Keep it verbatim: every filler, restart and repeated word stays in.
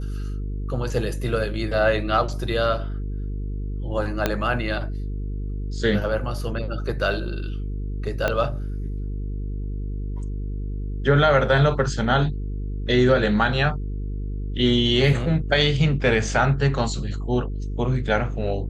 cómo es el estilo de vida en Austria o en Alemania, sí. Para ver más o menos qué tal, qué tal va. Yo la verdad en lo personal he ido a Alemania y es Uh-huh. un país interesante con sus oscuros, oscuros y claros como